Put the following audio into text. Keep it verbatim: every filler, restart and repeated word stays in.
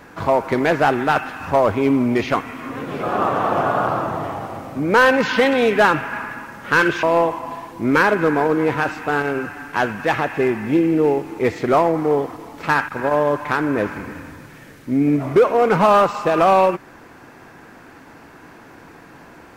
خاک مذلت خواهیم نشان. من شنیدم همشا مردمانی هستند از جهت دین و اسلام و تقوا کم نظیر، به آنها سلام